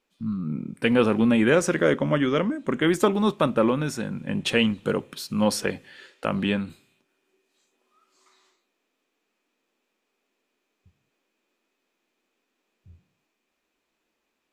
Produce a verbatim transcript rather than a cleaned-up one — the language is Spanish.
Mm, ¿Tengas alguna idea acerca de cómo ayudarme? Porque he visto algunos pantalones en, en Chain, pero pues no sé. También.